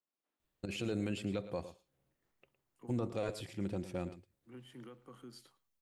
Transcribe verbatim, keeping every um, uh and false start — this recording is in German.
Eine Stelle in Mönchengladbach. hundertdreißig Kilometer entfernt. Mönchengladbach ist.